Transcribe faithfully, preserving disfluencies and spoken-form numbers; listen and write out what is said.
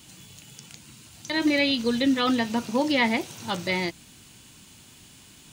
मेरा ये golden brown लगभग हो गया है। अब मैं